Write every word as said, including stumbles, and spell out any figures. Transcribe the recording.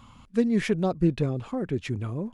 Then you should not be downhearted, you know.